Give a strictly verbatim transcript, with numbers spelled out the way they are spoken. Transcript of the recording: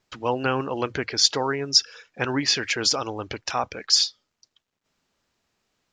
well-known Olympic historians and researchers on Olympic topics.